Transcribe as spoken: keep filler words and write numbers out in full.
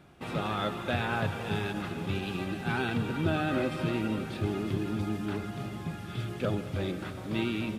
Are bad and mean and menacing too. Don't think me